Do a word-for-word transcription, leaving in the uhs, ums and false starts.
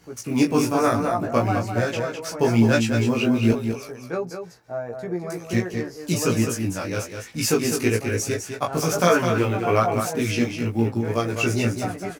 Nie pozwalamy upamiętniać, wspominać, mimo że miliony i sowiecki najazd, i sowieckie represje, a pozostałe miliony Polaków z tych ziem, które były okupowane przez Niemców.